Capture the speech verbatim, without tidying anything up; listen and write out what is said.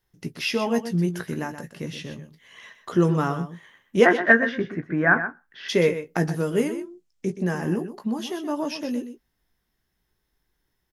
תקשורת מתחילת הקשר. כלומר, יש איזושהי ציפייה שהדברים יתנהלו כמו שהם בראש שלי.